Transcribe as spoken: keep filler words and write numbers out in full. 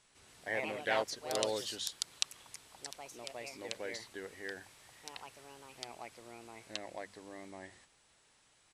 I have no doubts it will. It's just no place, no place, no place to do it here. I don't like to ruin my. I don't like to ruin my. I don't like to ruin my.